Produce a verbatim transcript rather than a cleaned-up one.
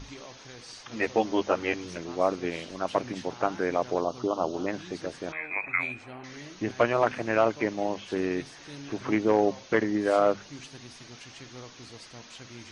me pongo también en el lugar de una parte importante de la población abulense que hace y española en general, que hemos eh, sufrido pérdidas